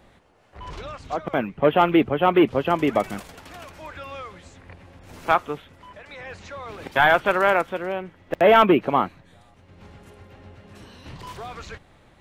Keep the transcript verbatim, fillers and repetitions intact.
Buckman, push on B, push on B, push on B, Buckman. Top this. Guy outside of red, outside of red. Stay on B, come on.